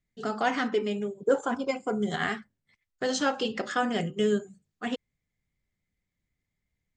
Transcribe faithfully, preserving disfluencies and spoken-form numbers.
ก็ก็ทำเป็นเมนูด้วยความที่เป็นคนเหนือก็จะชอบกินกับข้าวเหนือนิดนึงบางที